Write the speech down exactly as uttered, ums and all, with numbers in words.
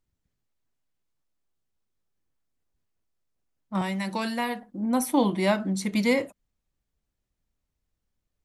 Aynen, goller nasıl oldu ya? İşte biri